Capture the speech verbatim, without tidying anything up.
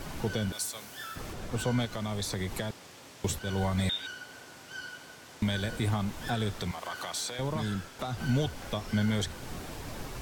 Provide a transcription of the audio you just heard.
kuten tässä on somekanavissakin keskustelua, niin meille ihan älyttömän rakas seura, niinpä. Mutta me myös